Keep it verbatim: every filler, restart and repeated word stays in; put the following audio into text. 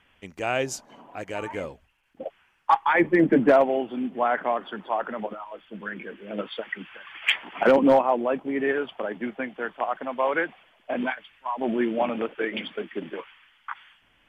And, guys, I got to go. I think the Devils and Blackhawks are talking about Alex DeBrincat in a second pick. I don't know how likely it is, but I do think they're talking about it, and that's probably one of the things that could do it.